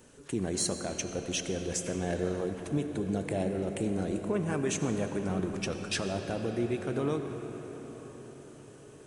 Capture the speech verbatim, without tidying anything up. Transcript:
Kínai szakácsokat is kérdeztem erről, hogy mit tudnak erről a kínai konyhába, és mondják, hogy náluk csak salátába dívik a dolog.